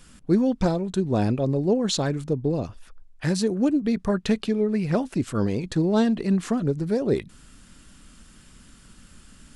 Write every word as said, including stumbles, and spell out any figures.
We will paddle to land on the lower side of the bluff, as it wouldn't be particularly healthy for me to land in front of the village.